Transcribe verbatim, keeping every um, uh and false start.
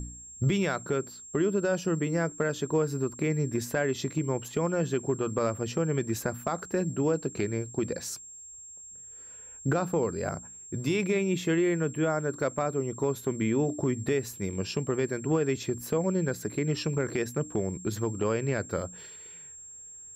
Binjakët. Për ju të dashur binjak, parashikohet se do të keni disa rishikime opsionesh dhe kur do të ballafaqoheni me disa fakte, duhet të keni kujdes. Gafordhja. Djegja e një qeriri në dy anët ka patur një kosto mbi ju, kujdesni më shumë për veten tuaj dhe qetësoni nëse keni shumë kërkesë në punë, zvogëlojeni atë.